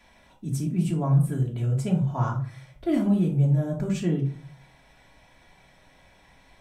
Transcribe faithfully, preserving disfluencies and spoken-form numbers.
以及豫剧王子刘建华，这两位演员呢都是